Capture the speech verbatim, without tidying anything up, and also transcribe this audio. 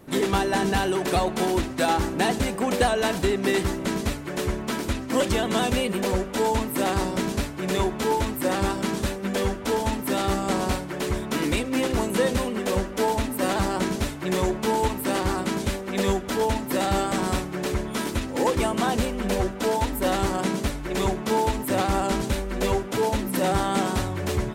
Gimala naluka ukuta najikuta la ndeme. Oh jamani nimeuponza, nimeuponza, nimeuponza. Mimi mwenzenu nimeuponza, nimeuponza, nimeuponza. Oh jamani nimeuponza, nimeuponza, nimeuponza.